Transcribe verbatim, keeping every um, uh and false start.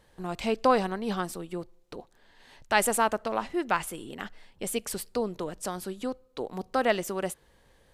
No, että hei, toihan on ihan sun juttu. Tai sä saatat olla hyvä siinä, ja siksi susta tuntuu, että se on sun juttu, mutta todellisuudessa